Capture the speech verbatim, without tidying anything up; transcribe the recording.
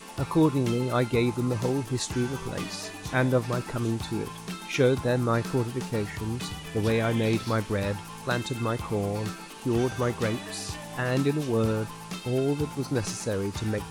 Accordingly, I gave them the whole history of the place, and of my coming to it, showed them my fortifications, the way I made my bread, planted my corn, cured my grapes, and, in a word, all that was necessary to make